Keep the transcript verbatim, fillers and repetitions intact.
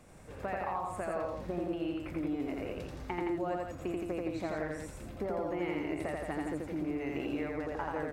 but also they need community. And what these baby showers build in is that sense of community. You're with other